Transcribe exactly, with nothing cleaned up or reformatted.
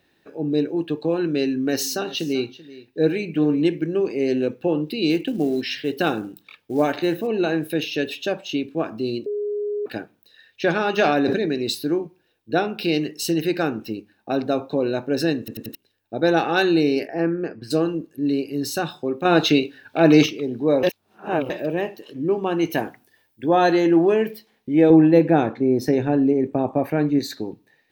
u mill-qut ukoll mill-messaġġ li rridu nibnu il-pontijiet u mhux ħitan waqt li l-folla infexxet f'ċabċib waqt din xi ħaġa għall-Prim Ministru dan kien sinifikanti għal dawk kollha preżenti. Qabel qal li hemm bżonn li insaħħu l-paċi għaliex il-gwerra ret l-umanità dwar il-wirt jew l-legat li se jħalli l-Papa Franġisku.